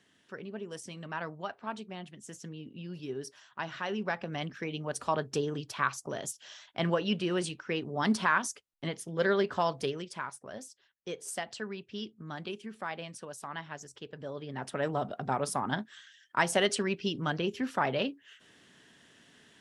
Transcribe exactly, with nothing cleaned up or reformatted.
for anybody listening, no matter what project management system you, you use, I highly recommend creating what's called a daily task list. And what you do is you create one task, and it's literally called daily task list. It's set to repeat Monday through Friday. And so Asana has this capability, and that's what I love about Asana. I set it to repeat Monday through Friday.